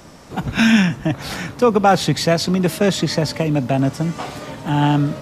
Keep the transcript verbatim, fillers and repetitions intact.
Talk about success. I mean, the first success came at Benetton. Um,